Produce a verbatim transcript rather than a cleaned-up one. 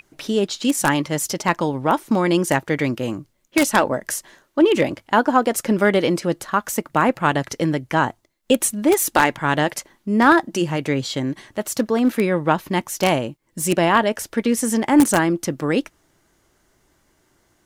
P H D scientists to tackle rough mornings after drinking. Here's how it works. When you drink, alcohol gets converted into a toxic byproduct in the gut. It's this byproduct, not dehydration, that's to blame for your rough next day. ZBiotics produces an enzyme to break